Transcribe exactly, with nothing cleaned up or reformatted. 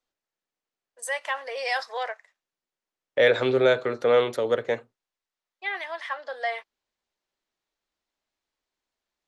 ازيك عاملة ايه ايه اخبارك؟ إيه، الحمد لله كله تمام، انت اخبارك ايه؟ يعني اهو الحمد لله.